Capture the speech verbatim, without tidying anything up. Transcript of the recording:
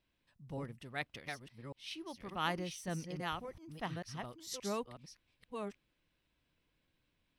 Board of Directors. She will provide us some important facts about stroke.